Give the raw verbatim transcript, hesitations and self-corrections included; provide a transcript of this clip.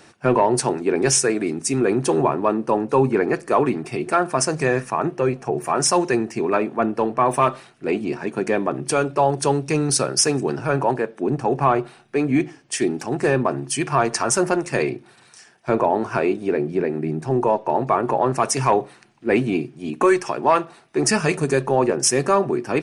香港從二零一四年佔領中環運動到二零一九年期間發生嘅反對逃犯修訂條例運動爆發，李怡喺佢嘅文章當中經常聲援香港嘅本土派，並與傳統嘅民主派產生分歧。香港喺二零二零年通過港版國安法之後，李怡移居台灣，並且喺佢嘅個人社交媒體